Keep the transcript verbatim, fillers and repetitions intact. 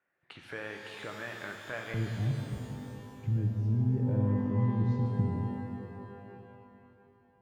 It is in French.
qui fait, qui commet un pareil. Je me dis, euh,